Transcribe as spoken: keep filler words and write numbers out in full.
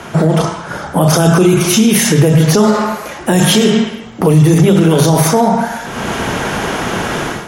rencontre entre un collectif d'habitants inquiets pour le devenir de leurs enfants.